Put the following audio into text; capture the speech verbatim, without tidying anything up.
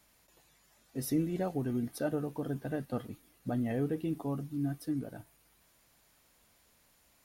Ezin dira gure biltzar orokorretara etorri, baina eurekin koordinatzen gara.